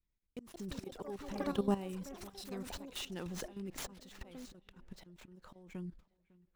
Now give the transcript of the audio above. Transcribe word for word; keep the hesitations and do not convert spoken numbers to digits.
Instantly it all faded away, and the reflection of his own excited face looked up at him from the cauldron.